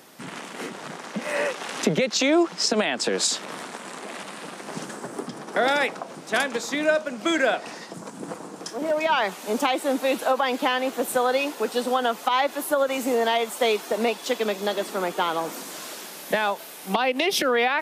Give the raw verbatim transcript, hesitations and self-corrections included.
to get you some answers. All right, time to suit up and boot up. Well, here we are in Tyson Foods' Obion County facility, which is one of five facilities in the United States that make Chicken McNuggets for McDonald's. Now, my initial reaction